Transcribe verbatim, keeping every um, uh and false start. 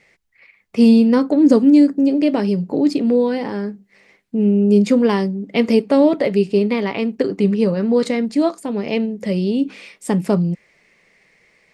Thì nó cũng giống như những cái bảo hiểm cũ chị mua ấy ạ. Ừm, Nhìn chung là em thấy tốt, tại vì cái này là em tự tìm hiểu em mua cho em trước, xong rồi em thấy sản phẩm